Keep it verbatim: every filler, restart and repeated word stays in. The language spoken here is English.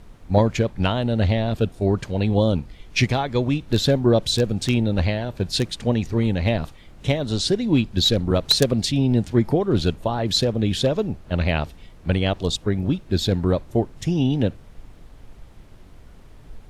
March up nine and a half at four twenty-one. Chicago wheat December up seventeen and a half at six twenty-three and a half. Kansas City wheat December up seventeen and three quarters at five seventy-seven and a half. Minneapolis spring wheat December up fourteen at